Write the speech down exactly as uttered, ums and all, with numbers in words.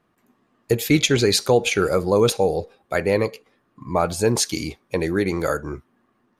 It features a sculpture of Lois Hole by Danik Mozdzenski and a reading garden.